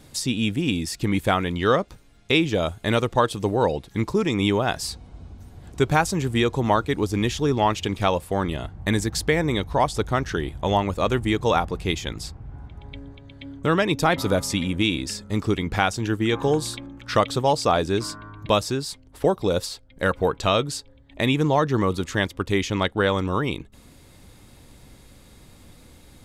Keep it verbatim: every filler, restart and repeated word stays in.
C E Vs can be found in Europe, Asia, and other parts of the world, including the U S. The passenger vehicle market was initially launched in California and is expanding across the country along with other vehicle applications. There are many types of F C E Vs, including passenger vehicles, trucks of all sizes, buses, forklifts, airport tugs, and even larger modes of transportation like rail and marine.